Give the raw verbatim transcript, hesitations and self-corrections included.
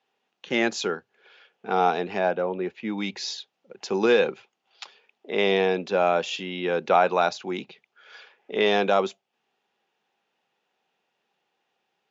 cancer uh, and had only a few weeks to live. And uh, she uh, died last week. And I was